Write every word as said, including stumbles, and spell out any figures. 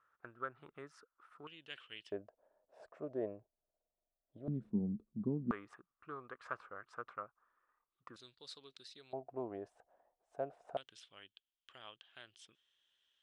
and when he is fully decorated, screwed in, uniformed, gold-laced, plumed, et cetera, et cetera, it is impossible to see a more glorious, self-satisfied, proud, handsome,